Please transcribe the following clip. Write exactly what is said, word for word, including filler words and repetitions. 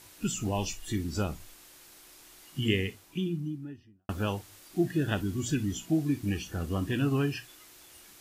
pessoal especializado. E é inimaginável o que a rádio do Serviço Público, neste caso a Antena dois,